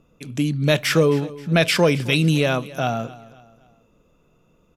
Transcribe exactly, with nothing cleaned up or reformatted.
the Metro Metroidvania uh,